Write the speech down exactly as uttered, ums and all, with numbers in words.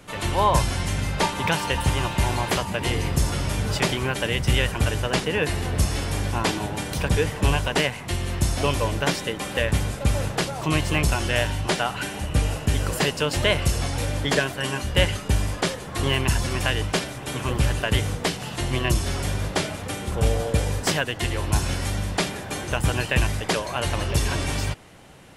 を生かして次のパフォーマンスだったりシューティングだったり エイチディーアイ さんから頂いてるあの企画の中でどんどん出していって、このいちねんかんでまたいっこ成長していいダンサーになってにねんめ始めたり日本に帰ったりみんなにこうシェアできるようなダンサーになりたいなって今日改めて感じました。